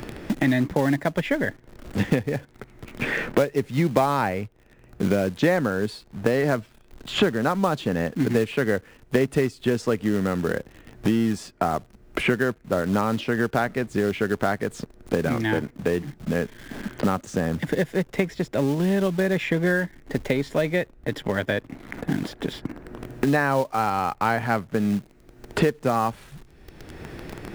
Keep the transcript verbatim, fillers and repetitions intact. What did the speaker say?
and then pour in a cup of sugar. Yeah. But if you buy the jammers, they have sugar, not much in it, mm-hmm. but they have sugar. They taste just like you remember it. These uh, sugar, or non-sugar packets, zero sugar packets, they don't. No. They, they, they're not the same. If, if it takes just a little bit of sugar to taste like it, it's worth it. It's just... Now, uh, I have been tipped off